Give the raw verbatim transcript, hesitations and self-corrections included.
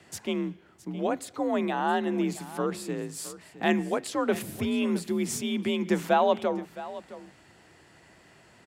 asking what's going on in these verses and what sort of themes do we see being developed